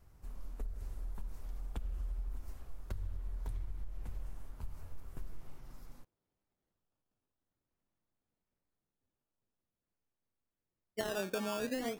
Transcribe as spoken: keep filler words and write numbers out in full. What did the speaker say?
Claro, como dicen,